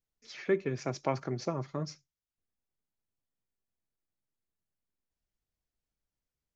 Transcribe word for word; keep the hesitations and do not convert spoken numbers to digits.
qui fait que ça se passe comme ça en France?